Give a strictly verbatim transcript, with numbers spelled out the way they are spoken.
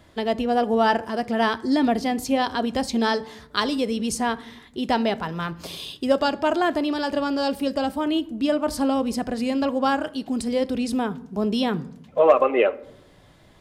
Negativa del govern a declarar l'emergència habitacional a l'illa d'Eivissa i també a Palma. I de per parlar tenim a l'altra banda del fil telefònic Biel Barceló, vicepresident del govern i conseller de Turisme. Bon dia. Hola, bon dia.